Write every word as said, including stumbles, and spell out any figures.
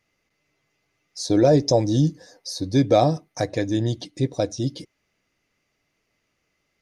Cela étant dit, ce débat, académique et pratique,